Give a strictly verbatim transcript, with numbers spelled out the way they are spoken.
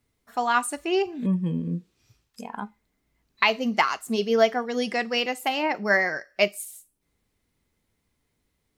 philosophy. Mm-hmm. Yeah. I think that's maybe like a really good way to say it, where it's